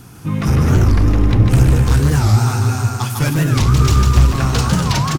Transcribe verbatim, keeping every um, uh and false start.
Allah, Allah,